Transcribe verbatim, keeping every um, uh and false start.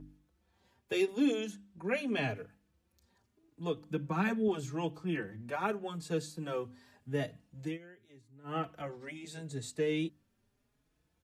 They lose gray matter. Look, the Bible is real clear. God wants us to know that there is not a reason to stay